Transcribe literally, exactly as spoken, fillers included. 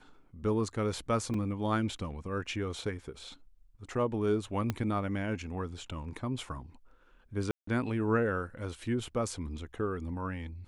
Bill has got a specimen of limestone with Archaeosathus. The trouble is, one cannot imagine where the stone comes from. It is evidently rare, as few specimens occur in the moraine.